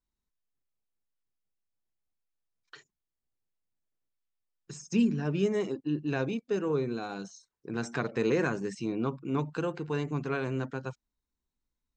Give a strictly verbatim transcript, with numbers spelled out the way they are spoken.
Sí, la vi, en el- la vi, pero en las, en las carteleras de cine. No, no creo que pueda encontrarla en una plataforma.